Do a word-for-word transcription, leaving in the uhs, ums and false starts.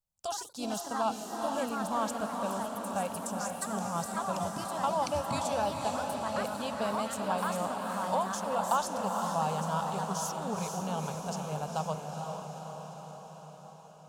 tosi kiinnostava puhelin-haastattelu, tai itse asiassa Zoom-haastattelu, mutta haluan vielä kysyä, että J P Metsävainio, onko sulla astrikuvaajana joku suuri unelma, jota sä vielä tavoittaa?